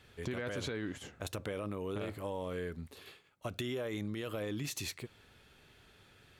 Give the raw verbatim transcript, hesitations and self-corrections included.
Det er værd til seriøst. Altså, der batter noget, ja. ikke? Og, øh, og det er en mere realistisk